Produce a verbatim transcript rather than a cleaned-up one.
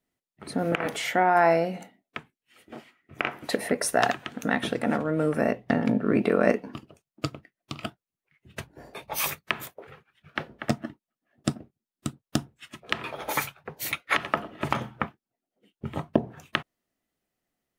So I'm going to try to fix that. I'm actually going to remove it and redo it.